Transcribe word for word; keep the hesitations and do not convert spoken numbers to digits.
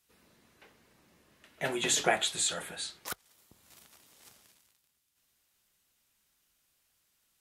And we just scratched the surface.